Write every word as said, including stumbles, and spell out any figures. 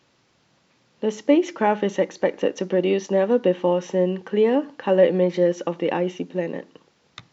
The spacecraft is expected to produce never-before-seen clear, coloured images of the icy planet.